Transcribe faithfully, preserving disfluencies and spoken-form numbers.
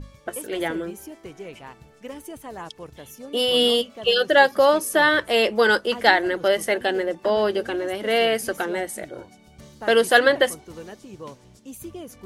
así le llaman. Te llega gracias a la aportación y ¿qué otra cosa? Eh, bueno, y carne, puede ser carne de pollo, carne de res o carne de cerdo. Pero usualmente es...